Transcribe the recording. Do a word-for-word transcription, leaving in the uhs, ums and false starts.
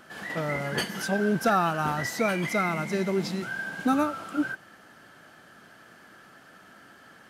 呃葱炸啦、蒜炸啦这些东西，那它。